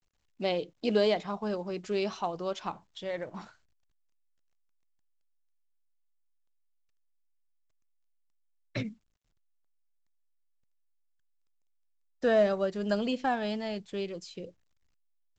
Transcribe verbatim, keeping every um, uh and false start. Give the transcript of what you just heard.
每一轮演唱会我会追好多场这种。对，我就能力范围内追着去。